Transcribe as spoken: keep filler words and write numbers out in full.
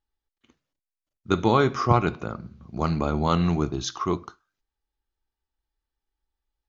The boy prodded them one by one with his crook.